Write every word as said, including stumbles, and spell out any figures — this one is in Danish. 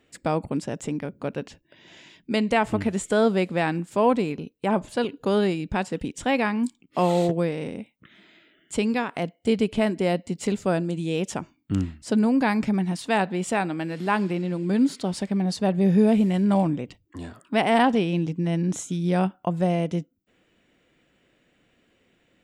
baggrund, så jeg tænker godt, at... Men derfor mm. kan det stadigvæk være en fordel. Jeg har selv gået i parterapi tre gange, og øh, tænker, at det, det kan, det er, at det tilføjer en mediator. Mm. Så nogle gange kan man have svært ved, især når man er langt inde i nogle mønstre, så kan man have svært ved at høre hinanden ordentligt. Yeah. Hvad er det egentlig, den anden siger, og hvad er det,